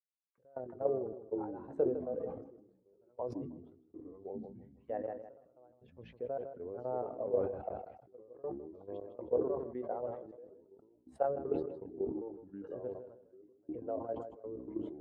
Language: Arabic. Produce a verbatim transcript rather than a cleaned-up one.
لو على حسب الفرق فاهم قصدي؟ يعني يعني ما عنديش مشكلة إن أنا أروح أشتغل بره في بيئة عمل بس أعمل فلوس، أسافر لو عايز أحول فلوس.